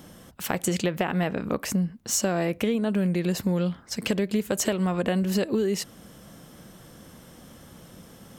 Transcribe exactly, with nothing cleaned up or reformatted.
og faktisk lade være med at være voksen. Så øh, griner du en lille smule, så kan du ikke lige fortælle mig, hvordan du ser ud i...